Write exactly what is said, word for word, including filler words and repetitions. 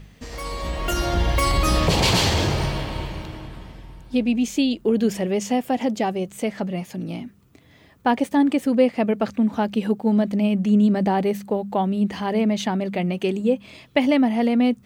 ये BBC Urdu service है। फरहत जावेद से खबरें सुनिए। पाकिस्तान के सूबे खैबर पख्तूनख्वा की हुकूमत ने दीनी मदारिस को कौमी धारे में शामिल करने के लिए पहले मरहले में